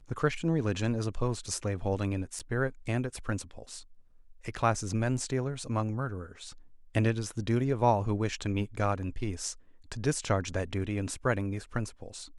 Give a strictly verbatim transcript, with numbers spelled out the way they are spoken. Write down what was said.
The Christian religion is opposed to slaveholding in its spirit and its principles. It classes men stealers among murderers, and it is the duty of all who wish to meet God in peace to discharge that duty in spreading these principles.